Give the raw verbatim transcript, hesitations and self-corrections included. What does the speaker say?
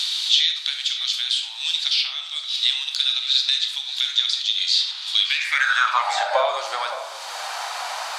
partido, permitiu que nós tivéssemos uma única chapa e um único candidato a presidente, que foi o companheiro de Arce Diniz. Foi bem diferente da diretória municipal, nós tivemos